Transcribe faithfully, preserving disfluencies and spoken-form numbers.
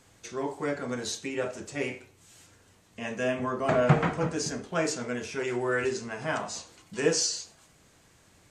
Real quick, I'm going to speed up the tape, and then we're going to put this in place. I'm going to show you where it is in the house. This